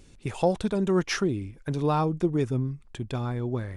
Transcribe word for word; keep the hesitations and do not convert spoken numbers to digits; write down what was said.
He halted under a tree and allowed the rhythm to die away.